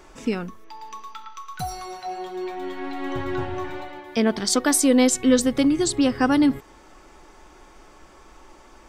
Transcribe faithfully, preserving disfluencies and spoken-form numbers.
En otras ocasiones, los detenidos viajaban en